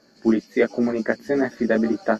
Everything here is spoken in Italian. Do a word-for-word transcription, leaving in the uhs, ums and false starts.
pulizia, comunicazione e affidabilità